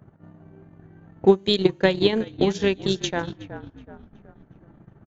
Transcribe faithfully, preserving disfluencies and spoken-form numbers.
Купили Кайен у Жекича.